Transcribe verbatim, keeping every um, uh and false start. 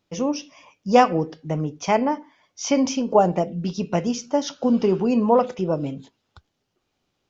mesos hi ha hagut, de mitjana, cent cinquanta viquipedistes contribuint molt activament.